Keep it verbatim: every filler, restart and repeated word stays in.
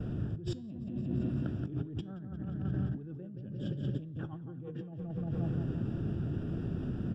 The singing, it returned with a vengeance in congregational